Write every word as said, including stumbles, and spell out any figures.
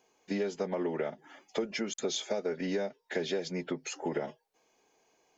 Dies de malura, tot just es fa de dia, que ja és nit obscura.